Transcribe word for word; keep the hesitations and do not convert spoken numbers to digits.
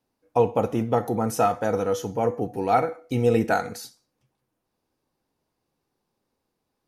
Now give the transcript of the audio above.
El partit va començar a perdre suport popular i militants.